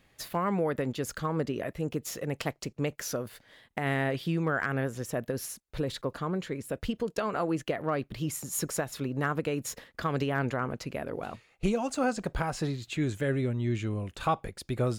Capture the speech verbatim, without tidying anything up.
It's far more than just comedy. I think it's an eclectic mix of uh, humour and, as I said, those political commentaries that people don't always get right, but he successfully navigates comedy and drama together well. He also has a capacity to choose very unusual topics, because